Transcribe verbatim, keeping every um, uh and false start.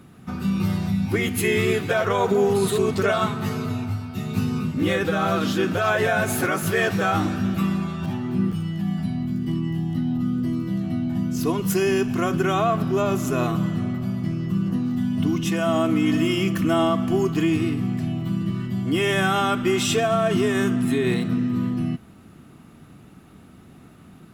Выйти в дорогу с утра, не дожидаясь рассвета. Солнце, продрав глаза, тучами лик напудрит, не обещает день.